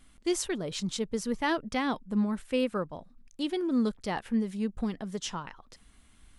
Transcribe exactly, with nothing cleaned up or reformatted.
This relationship is without doubt the more favorable, even when looked at from the viewpoint of the child.